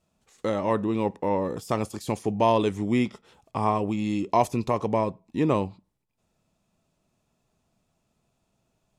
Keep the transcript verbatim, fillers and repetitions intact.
uh, are doing our, our Sans Restriction football every week. Uh, we often talk about, you know,